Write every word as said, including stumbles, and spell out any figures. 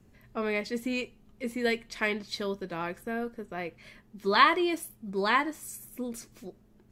Oh my gosh, is he is he like trying to chill with the dogs though? Because like Vladius Vladis